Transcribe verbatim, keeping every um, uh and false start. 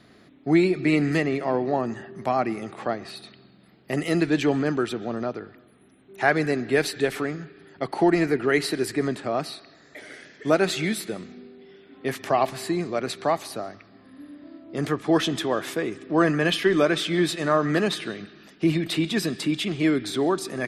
We, being many, are one body in Christ, and individual members of one another, having then gifts differing according to the grace that is given to us, let us use them. If prophecy, let us prophesy in proportion to our faith. Or in ministry, let us use in our ministering. He who teaches in teaching, he who exhorts in